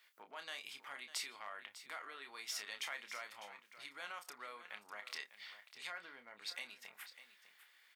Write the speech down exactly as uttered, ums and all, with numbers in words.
But one night he partied too hard, got really wasted, and tried to drive home. He ran off the road and wrecked it. He hardly remembers anything.